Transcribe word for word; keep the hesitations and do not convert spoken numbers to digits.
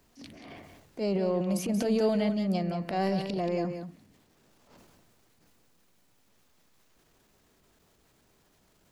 Pero me siento yo una niña, ¿no? Cada vez que la veo.